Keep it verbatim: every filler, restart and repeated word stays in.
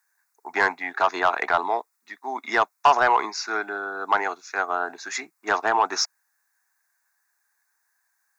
ou bien du caviar également. Du coup, il n'y a pas vraiment une seule manière de faire le sushi. Il y a vraiment des